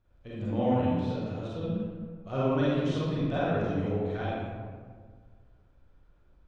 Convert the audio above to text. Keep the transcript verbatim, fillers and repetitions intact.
In the morning, said the husband, I will make you something better than your cattle.